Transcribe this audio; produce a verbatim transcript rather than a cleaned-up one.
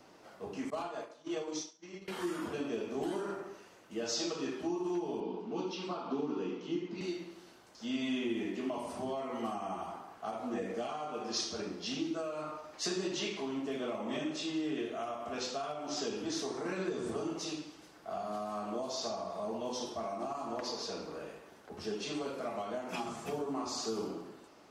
O que vale aqui é o espírito empreendedor e, acima de tudo, motivador da equipe, que de uma forma abnegada, desprendida, se dedicam integralmente a prestar um serviço relevante à nossa, ao nosso Paraná, à nossa Assembleia. O objetivo é trabalhar na formação.